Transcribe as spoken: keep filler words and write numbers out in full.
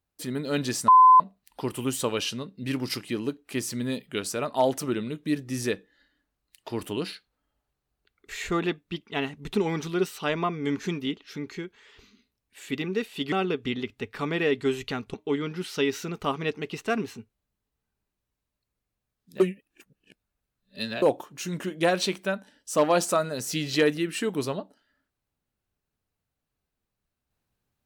filmin öncesine Kurtuluş Savaşı'nın bir buçuk yıllık kesimini gösteren altı bölümlük bir dizi Kurtuluş. Şöyle bir, yani bütün oyuncuları saymam mümkün değil. Çünkü filmde figürlerle birlikte kameraya gözüken oyuncu sayısını tahmin etmek ister misin? Yani, yok. Çünkü gerçekten savaş sahneleri C G I diye bir şey yok o zaman.